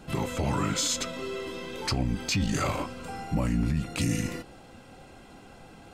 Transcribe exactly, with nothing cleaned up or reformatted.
The Forest. Tontia, mein Liki.